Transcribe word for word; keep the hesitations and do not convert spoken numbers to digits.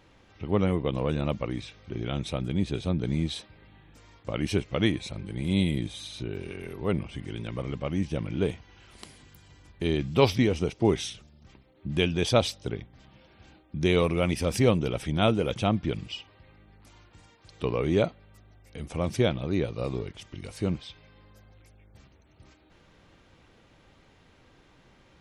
Recuerden que cuando vayan a París le dirán Saint-Denis es Saint-Denis, París es París, Saint-Denis, eh, bueno, si quieren llamarle París, llámenle. Eh, dos días después del desastre de organización de la final de la Champions, todavía en Francia nadie ha dado explicaciones.